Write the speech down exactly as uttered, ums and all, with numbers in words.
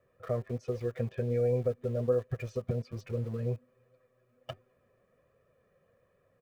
Conferences were continuing, but the number of participants was dwindling.